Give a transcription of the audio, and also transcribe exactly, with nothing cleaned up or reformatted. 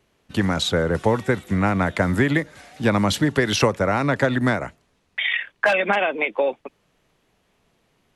Εκεί μας ρεπόρτερ, την Άννα Κανδύλη, για να μας πει περισσότερα. Άννα, καλημέρα. Καλημέρα, Νίκο.